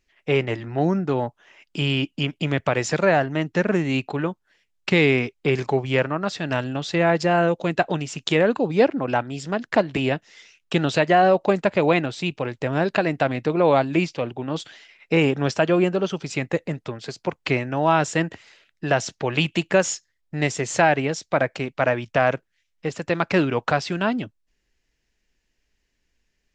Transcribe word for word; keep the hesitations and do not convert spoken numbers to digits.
en el mundo y, y- y me parece realmente ridículo que el gobierno nacional no se haya dado cuenta, o ni siquiera el gobierno, la misma alcaldía, que no se haya dado cuenta que, bueno, sí, por el tema del calentamiento global, listo, algunos eh, no está lloviendo lo suficiente, entonces, ¿por qué no hacen las políticas necesarias para que, para evitar este tema que duró casi un año?